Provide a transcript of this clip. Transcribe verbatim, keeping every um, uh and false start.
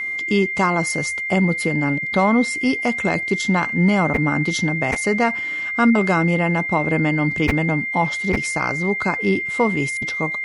i talasast emocionalni tonus i eklektična neoromantična beseda, amalgamirana povremenom primjenom oštrijih sazvuka i fovističkog